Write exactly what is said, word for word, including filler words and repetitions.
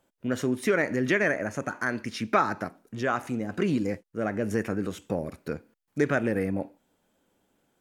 Una soluzione del genere era stata anticipata già a fine aprile dalla Gazzetta dello Sport. Ne parleremo.